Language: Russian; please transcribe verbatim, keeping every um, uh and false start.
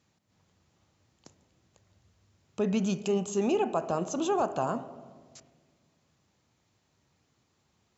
победительница мира по танцам живота